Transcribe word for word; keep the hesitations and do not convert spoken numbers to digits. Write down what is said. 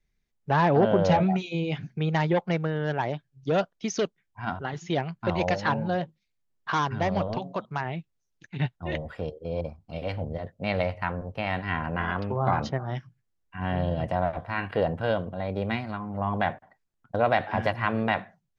ได้โอ้เอคุณแชมป์อมีมีนายกในมือหลายเยอะที่สุดฮะหลายเสียงเป็เอานเอกฉันท์เลยผ่านเได้หมดทุกกออฎหมาย โอเคเอ้ผมจะเนี่ยเลยทำแก้ปัญหา น้ำท่วำก่อนมใช่ไหมเอออืมอาจจะแบบสร้างเขื่อนเพิ่มอะไรดีไหมลองลองแบบแล้วก็แบบอาจจะทำแบบ